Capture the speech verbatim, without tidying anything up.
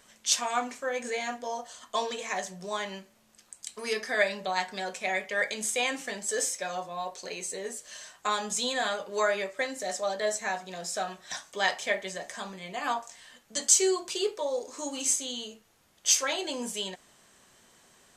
Charmed, for example, only has one reoccurring black male character in San Francisco, of all places. Um, Xena, Warrior Princess, while it does have, you know, some black characters that come in and out, the two people who we see training Xena